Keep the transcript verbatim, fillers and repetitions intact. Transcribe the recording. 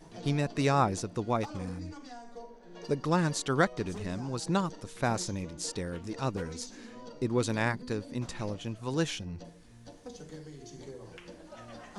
he met the eyes of the white man. The glance directed at him was not the fascinated stare of the others. It was an act of intelligent volition.